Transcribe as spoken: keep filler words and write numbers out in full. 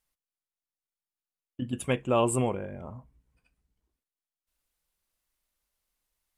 Bir gitmek lazım oraya ya.